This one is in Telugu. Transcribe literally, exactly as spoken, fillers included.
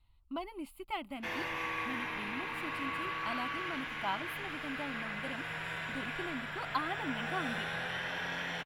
మన నిశ్చితార్థానికి మన ప్రేమను సూచించి అలాగే మనకు కావలసిన విధంగా ఉన్న ఉంగరం దొరికినందుకు ఆనందంగా ఉంది.